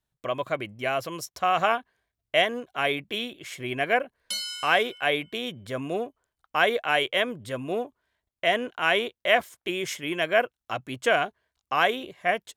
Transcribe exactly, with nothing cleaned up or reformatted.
प्रमुखविद्यासंस्थाः N I T Srinagar, I I T Jammu, I I am Jammu, N I F T Srinagar अपि च I H